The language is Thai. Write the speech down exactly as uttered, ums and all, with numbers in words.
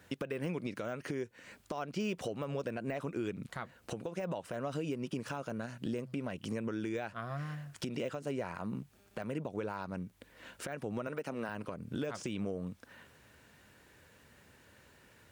มีประเด็นให้หงุดหงิดก่อนนั้นคือตอนที่ผมมามัวแต่นัดแนะคนอื่นผมก็แค่บอกแฟนว่าเฮ้ยเย็นนี้กินข้าวกันนะเลี้ยงปีใหม่กินกันบนเรือกินที่ไอคอนสยามแต่ไม่ได้บอกเวลามันแฟนผมวันนั้นไปทำงานก่อนเลิกสี่โมง